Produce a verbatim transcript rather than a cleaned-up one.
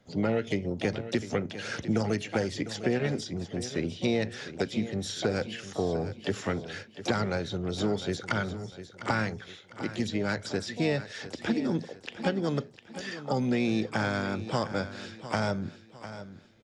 America, you'll get a different knowledge-based experience, and you can see here that you can search for different downloads and resources, and bang, it gives you access here, depending on depending on the on the um, partner um,